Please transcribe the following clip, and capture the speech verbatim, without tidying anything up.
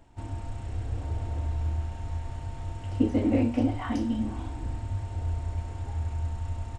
He's been very good at hiding.